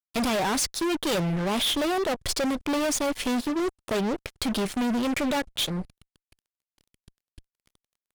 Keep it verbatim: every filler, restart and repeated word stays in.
and I ask you again, rashly and obstinately as I fear you will think, to give me the introduction.